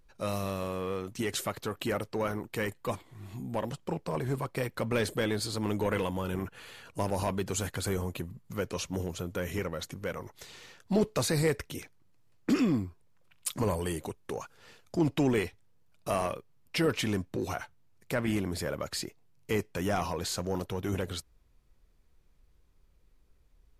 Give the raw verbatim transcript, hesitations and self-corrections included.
Uh, The X-Factor-kiertueen keikka, varmasti brutaali hyvä keikka. Blaze Baylin se semmoinen gorillamainen lavahabitus, ehkä se johonkin vetos muhun, sen ei hirveästi vedon. Mutta se hetki, me ollaan liikuttua, kun tuli uh, Churchillin puhe, kävi ilmiselväksi, että jäähallissa vuonna tuhatyhdeksänsataa